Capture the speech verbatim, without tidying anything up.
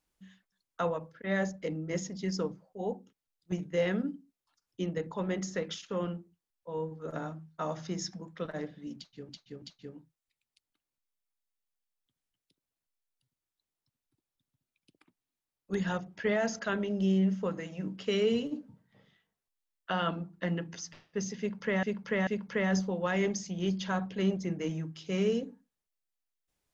our prayers and messages of hope with them in the comment section of uh, our Facebook Live video. We have prayers coming in for the U K, um, and specific prayer, prayer, prayers for Y M C A chaplains in the U K.